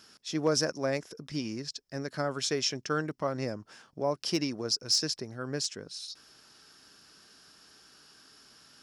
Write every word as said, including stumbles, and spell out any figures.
She was at length appeased, and the conversation turned upon him while Kitty was assisting her mistress.